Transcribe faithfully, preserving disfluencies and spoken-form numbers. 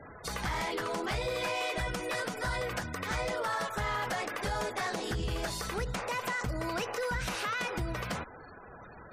قالوا ما الليلة بنفضل هالواقع بده تغيير، واتفقوا وتوحدوا